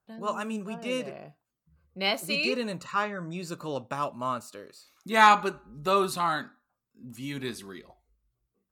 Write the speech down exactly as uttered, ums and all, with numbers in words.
Well, I mean, we did... There? Nessie? We did an entire musical about monsters. Yeah, but those aren't viewed as real.